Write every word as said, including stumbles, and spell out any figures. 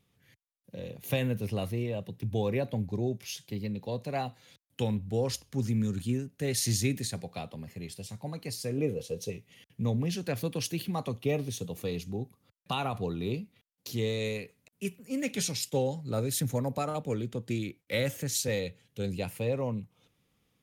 Ε, φαίνεται δηλαδή από την πορεία των groups και γενικότερα τον post που δημιουργείται συζήτηση από κάτω με χρήστες, ακόμα και στις σελίδες, έτσι. Νομίζω ότι αυτό το στοίχημα το κέρδισε το Facebook πάρα πολύ και είναι και σωστό, δηλαδή συμφωνώ πάρα πολύ το ότι έθεσε το ενδιαφέρον